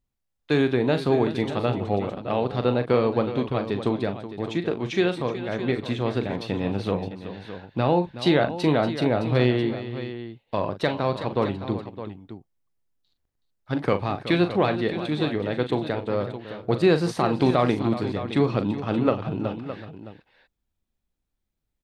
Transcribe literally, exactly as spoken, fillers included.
对对对，那时候我已经穿得很厚了，然后它的那个温度突然间骤降，我记得我去的时候应该没有记错是两千年的时候，然后竟然竟然竟然会呃降到差不多零度，很可怕，就是突然间就是有那个骤降的，我记得是三度到零度之间，就很很冷很冷。